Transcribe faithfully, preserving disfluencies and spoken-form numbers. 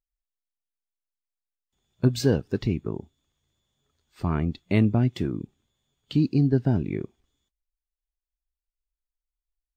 Observe the table. Find n by two. Key in the value.